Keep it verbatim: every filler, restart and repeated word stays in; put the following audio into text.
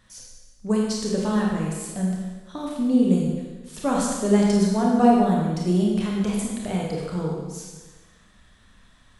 went to the fireplace and, half kneeling, thrust the letters one by one into the incandescent bed of coals.